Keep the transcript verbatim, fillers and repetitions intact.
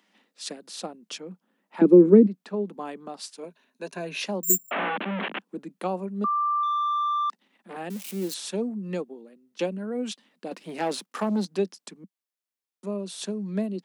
said Sancho, "have already told my master that I shall be with the government, and he is so noble and generous that he has promised it to me so many